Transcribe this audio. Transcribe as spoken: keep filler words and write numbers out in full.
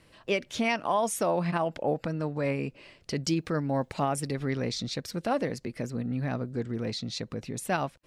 It can also help open the way to deeper, more positive relationships with others, because when you have a good relationship with yourself,